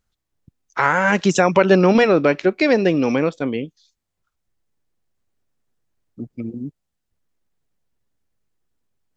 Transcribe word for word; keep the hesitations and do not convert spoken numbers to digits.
Ah, quizá un par de números, ¿va? Creo que venden números también. Ujú.